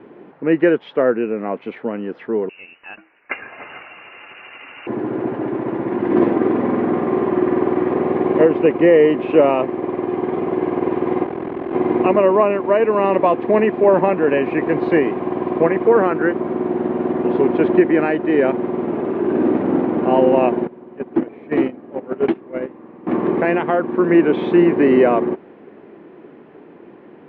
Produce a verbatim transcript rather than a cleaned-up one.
Let me get it started and I'll just run you through it. There's the gauge. Uh, I'm going to run it right around about twenty-four hundred, as you can see. twenty-four hundred. This will just give you an idea. I'll uh, get the machine over this way. Kind of hard for me to see the... Uh,